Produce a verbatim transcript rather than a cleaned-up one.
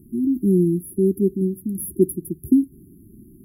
Foddiagnosen skizofreni